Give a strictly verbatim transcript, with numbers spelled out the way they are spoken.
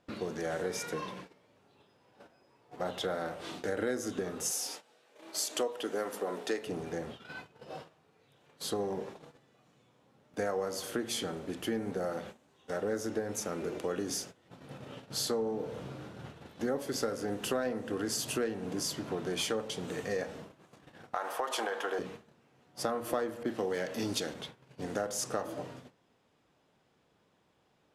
or they are arrested. But uh, the residents stopped them from taking them. So there was friction between the, the residents and the police. So the officers, in trying to restrain these people, they shot in the air. Unfortunately, some five people were injured in that scuffle.